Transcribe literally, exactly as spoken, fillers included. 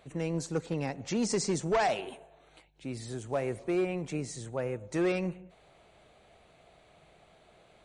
evenings looking at Jesus' way, Jesus' way of being, Jesus' way of doing.